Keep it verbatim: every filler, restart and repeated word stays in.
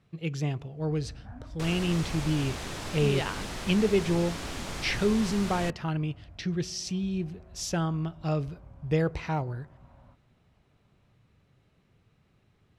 example, or was planning to be a yeah. individual chosen by autonomy to receive some of their power